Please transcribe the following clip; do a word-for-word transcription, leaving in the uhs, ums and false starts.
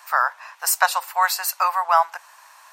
The Special Forces overwhelmed the